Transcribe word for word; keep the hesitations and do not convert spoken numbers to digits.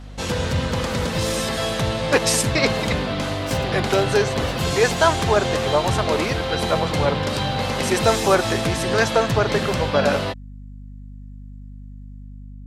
Sí. Entonces, si es tan fuerte que vamos a morir, pues estamos muertos. Y si es tan fuerte, y si no es tan fuerte como para